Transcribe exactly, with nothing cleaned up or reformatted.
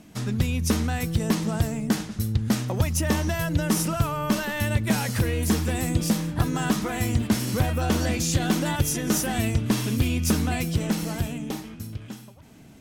The need to make it plain. I waited in the slow lane. I got crazy things on my brain. Revelation that's insane. The need to make it plain.